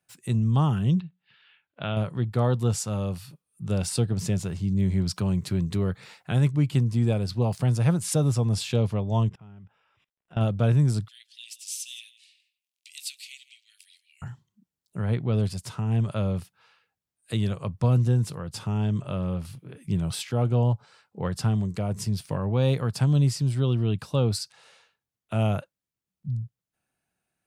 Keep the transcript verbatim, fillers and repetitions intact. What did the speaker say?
in mind, uh, regardless of the circumstance that he knew he was going to endure. And I think we can do that as well. Friends, I haven't said this on this show for a long time, uh, but I think this is a great place to say it. It's okay to be wherever you are, right? Whether it's a time of, you know, abundance or a time of, you know, struggle, or a time when God seems far away, or a time when he seems really, really close. Uh,